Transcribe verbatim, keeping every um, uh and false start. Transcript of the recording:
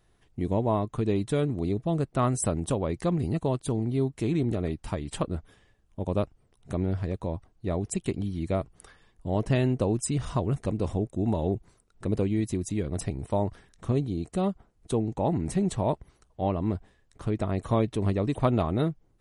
如果話佢哋將胡耀邦嘅誕辰作為今年一個重要紀念日嚟提出啊，我覺得咁樣係一個有積極意義噶。我聽到之後咧，感到好鼓舞。咁對於趙紫陽嘅情況，佢而家仲講唔清楚，我諗啊，佢大概仲係有啲困難啦。